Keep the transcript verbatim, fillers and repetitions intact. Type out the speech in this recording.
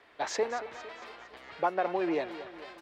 La cena va a andar muy bien.